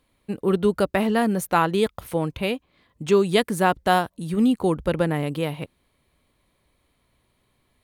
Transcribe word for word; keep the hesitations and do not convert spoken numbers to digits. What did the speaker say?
اردو کا پہلا نستعلیق فونٹ ہے جو یک ضابطہ یونیکوڈ پر بنایا گیا ہے۔